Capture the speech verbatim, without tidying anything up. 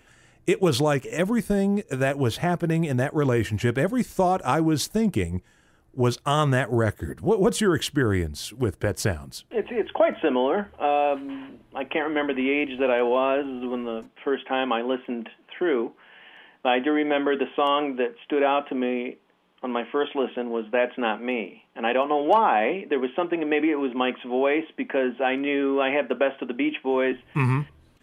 It was like everything that was happening in that relationship, every thought I was thinking was on that record. What, what's your experience with Pet Sounds? It's it's quite similar. Um, I can't remember the age that I was when the first time I listened through. I do remember the song that stood out to me on my first listen was That's Not Me. And I don't know why. There was something, maybe it was Mike's voice, because I knew I had the best of the Beach Boys. Mm-hmm.